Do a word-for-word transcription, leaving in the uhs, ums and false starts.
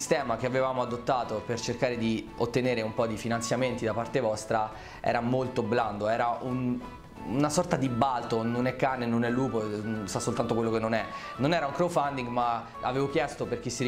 Il sistema che avevamo adottato per cercare di ottenere un po' di finanziamenti da parte vostra era molto blando, era un, una sorta di balto, non è cane, non è lupo, sa soltanto quello che non è. Non era un crowdfunding, ma avevo chiesto, per chi si